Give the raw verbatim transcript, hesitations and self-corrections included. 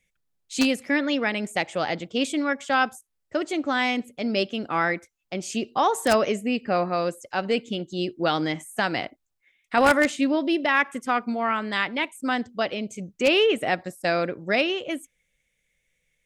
She is currently running sexual education workshops, coaching clients, and making art. And she also is the co-host of the Kinky Wellness Summit. However, she will be back to talk more on that next month. But in today's episode, Ray is